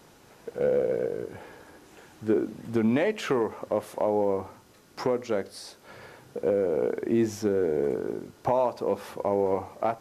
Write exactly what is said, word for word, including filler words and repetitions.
uh, the the nature of our projects uh, is uh, part of our